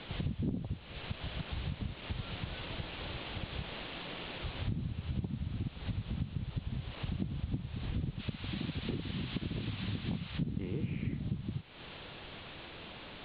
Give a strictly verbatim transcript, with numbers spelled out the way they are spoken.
Ish.